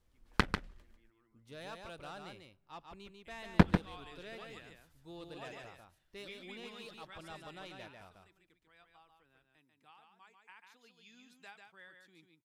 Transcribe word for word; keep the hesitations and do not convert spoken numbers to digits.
जयाप्रदा ने अपनी भैन दे पुत्तरे गोद लैता ते उन्हें गी अपना बनाई लैता.